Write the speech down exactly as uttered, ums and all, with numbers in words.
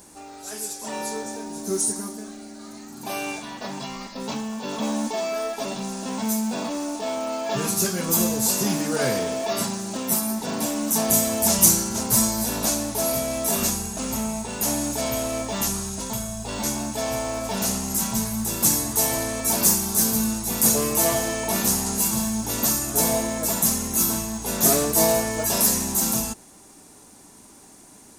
Acoustic okay? Here's Timmy with a little Stevie Ray.